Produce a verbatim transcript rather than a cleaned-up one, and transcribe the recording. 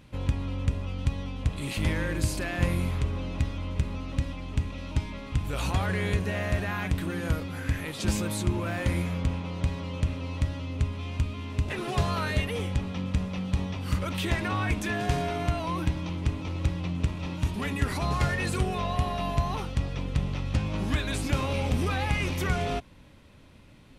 You're here to stay. The harder that I grip, it just slips away. And what can I do when your heart is a wall, when there's no way through?